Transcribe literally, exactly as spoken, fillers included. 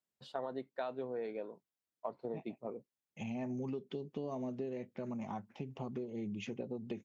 সামাজিক কাজও হয়ে গেল হ্যাঁ, অর্থনৈতিকভাবে। হ্যাঁ, মূলত তো আমাদের একটা মানে আর্থিকভাবে এই বিষয়টা তো দেখ